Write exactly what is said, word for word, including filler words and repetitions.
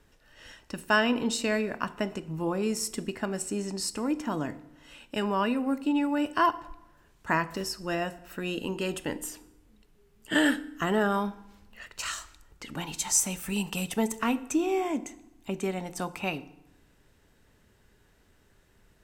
To find and share your authentic voice to become a seasoned storyteller. And while you're working your way up, practice with free engagements. I know. Did Wendy just say free engagements? I did. I did, and it's okay.